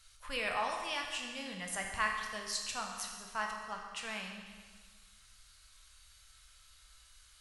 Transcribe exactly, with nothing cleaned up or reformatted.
Queer all the afternoon as I packed those trunks for the five o'clock train.